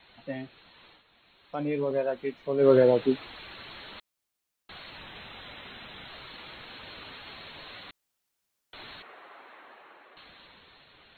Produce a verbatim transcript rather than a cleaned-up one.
खाते हैं, पनीर वगैरह की, छोले वगैरह की।